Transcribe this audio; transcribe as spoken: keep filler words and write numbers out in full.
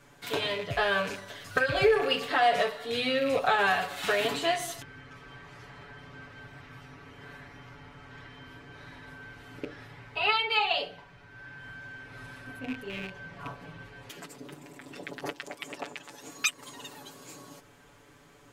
And um, earlier we cut a few uh, branches. Andy! I think Andy can help me.